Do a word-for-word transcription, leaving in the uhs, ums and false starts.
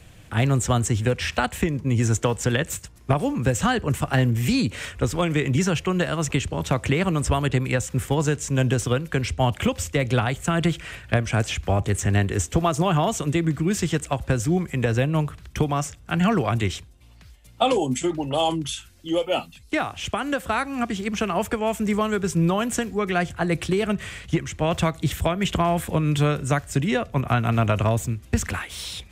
einundzwanzig wird stattfinden, hieß es dort zuletzt. Warum, weshalb und vor allem wie? Das wollen wir in dieser Stunde R S G Sporttalk klären, und zwar mit dem ersten Vorsitzenden des Röntgensportclubs, der gleichzeitig Remscheids Sportdezernent ist, Thomas Neuhaus, und den begrüße ich jetzt auch per Zoom in der Sendung. Thomas, ein Hallo an dich. Hallo und schönen guten Abend, lieber Bernd. Ja, spannende Fragen habe ich eben schon aufgeworfen. Die wollen wir bis neunzehn Uhr gleich alle klären hier im Sporttalk. Ich freue mich drauf und äh, sage zu dir und allen anderen da draußen bis gleich.